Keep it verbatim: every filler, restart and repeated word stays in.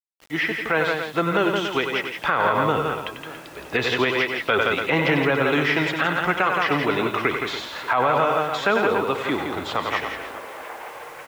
You should press the Mode switch, Power Mode. With this switch, both the engine revolutions and production will increase. However, so will the fuel consumption.